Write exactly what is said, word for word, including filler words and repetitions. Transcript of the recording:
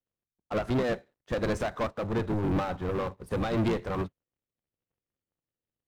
alla fine, cioè, te ne sei accorta pure tu, immagino, no? Se vai in Vietnam